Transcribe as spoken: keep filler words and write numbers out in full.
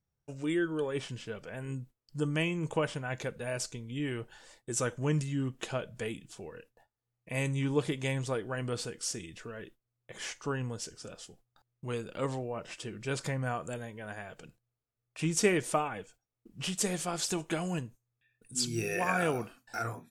weird relationship. And the main question I kept asking you is like, when do you cut bait for it? And you look at games like Rainbow Six Siege, right? Extremely successful. With Overwatch two, just came out, that ain't gonna happen. G T A five, G T A five still going. It's yeah, wild. I don't.